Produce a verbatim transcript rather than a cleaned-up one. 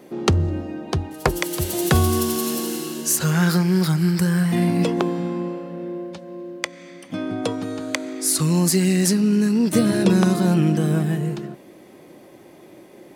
Сағынғандай сол сезімнің дәмі қандай.